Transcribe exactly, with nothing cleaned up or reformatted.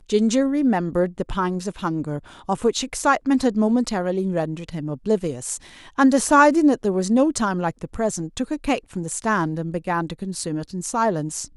Ginger remembered the pangs of hunger, of which excitement had momentarily rendered him oblivious, and deciding that there was no time like the present, took a cake from the stand and began to consume it in silence.